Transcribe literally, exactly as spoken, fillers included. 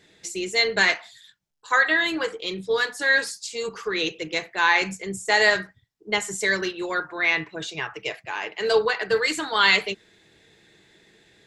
season, but partnering with influencers to create the gift guides instead of necessarily your brand pushing out the gift guide. And the the reason why I think